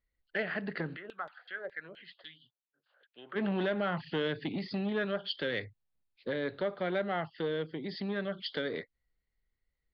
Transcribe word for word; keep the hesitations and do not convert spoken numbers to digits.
اي حد كان بيلمع في فرقه كان يروح يشتريه. وبينه لمع في في اي سي ميلان راح اشتراه. آه، كاكا لمع في في اي سي ميلان راح اشتراه.